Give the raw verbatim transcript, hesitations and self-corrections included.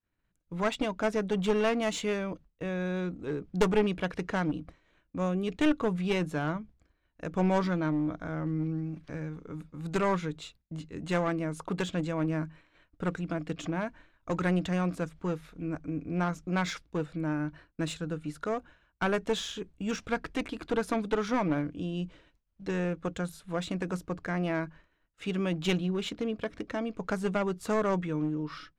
właśnie okazja do dzielenia się dobrymi praktykami, bo nie tylko wiedza pomoże nam wdrożyć działania, skuteczne działania proklimatyczne, ograniczające wpływ na, na, nasz wpływ na, na środowisko, ale też już praktyki, które są wdrożone i podczas właśnie tego spotkania firmy dzieliły się tymi praktykami, pokazywały, co robią już